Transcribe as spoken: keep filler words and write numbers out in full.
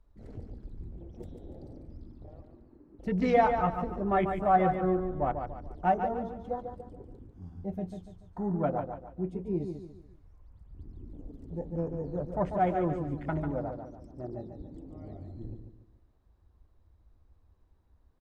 Today I think I might try about what? Eight hours, Jack? If it's good weather, which it is. The, the, the, the first eight hours will be cunning weather.